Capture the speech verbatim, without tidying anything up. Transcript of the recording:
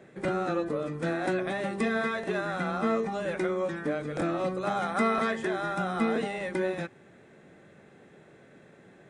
ترطم بالحجاج الضحوك تقلط لها شايب